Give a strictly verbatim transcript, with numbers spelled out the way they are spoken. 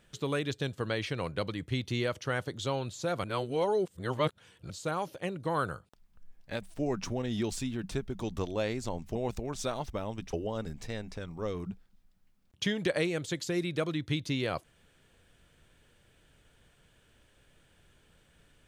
The latest information on W P T F Traffic Zone seven, El Oro, South and Garner. At four twenty, you'll see your typical delays on fourth or southbound between one and ten ten Road. Tune to A M six eighty W P T F.